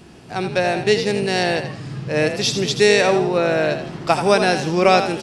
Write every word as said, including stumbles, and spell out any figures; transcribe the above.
ام بيجن تشمشتي او قهوه زهورات